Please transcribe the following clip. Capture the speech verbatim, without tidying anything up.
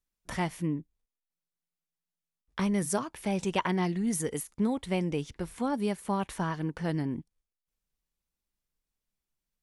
treffen. Eine sorgfältige Analyse ist notwendig, bevor wir fortfahren können.